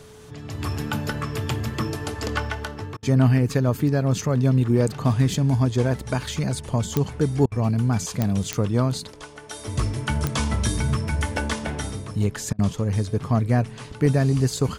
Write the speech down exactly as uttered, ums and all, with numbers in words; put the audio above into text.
جناح ائتلافی در استرالیا میگوید کاهش مهاجرت بخشی از پاسخ به بحران مسکن استرالیا است. یک سناتور حزب کارگر به دلیل سخن